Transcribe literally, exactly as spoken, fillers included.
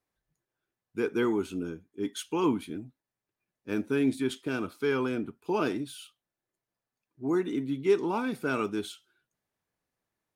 that there was an explosion and things just kind of fell into place. Where did you get life out of this